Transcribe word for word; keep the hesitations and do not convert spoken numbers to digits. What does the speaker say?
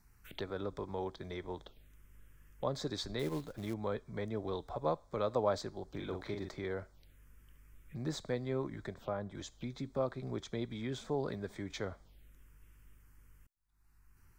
developer mode enabled. Once it is enabled, a new menu will pop up, but otherwise it will be located here. In this menu you can find U S B debugging, which may be useful in the future.